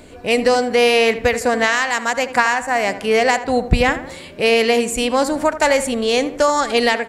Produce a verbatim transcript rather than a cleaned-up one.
en donde el personal, amas de casa de aquí de La Tupia, eh, les hicimos un fortalecimiento en la